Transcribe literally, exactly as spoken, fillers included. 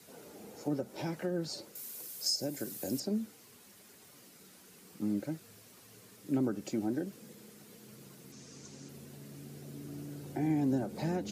For the Packers, Cedric Benson. Okay. Number to two hundred. And then a patch